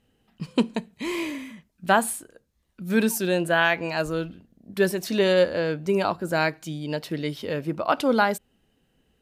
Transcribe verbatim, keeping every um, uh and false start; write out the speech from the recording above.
Was würdest du denn sagen? Also du hast jetzt viele äh, Dinge auch gesagt, die natürlich äh, wir bei Otto leisten.